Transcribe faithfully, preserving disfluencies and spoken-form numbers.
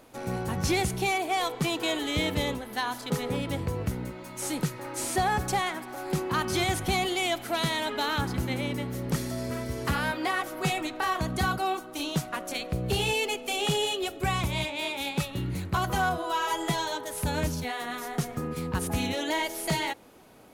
I just can't help thinking living without you, baby. See, sometimes I just can't live crying about you, baby. I'm not worried about a doggone thing. I take anything you bring. Although I love the sunshine, I still let sad